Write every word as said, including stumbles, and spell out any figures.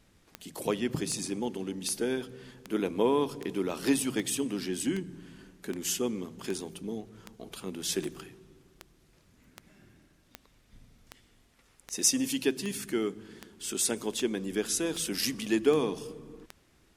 qui croyaient précisément dans le mystère de la mort et de la résurrection de Jésus que nous sommes présentement en train de célébrer. C'est significatif que ce cinquantième anniversaire, ce jubilé d'or,